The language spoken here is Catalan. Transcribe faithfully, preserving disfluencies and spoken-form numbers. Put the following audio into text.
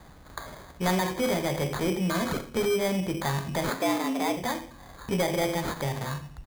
La lectura d'aquest ritme és idèntica d'esquerra a dreta i de dreta a esquerra.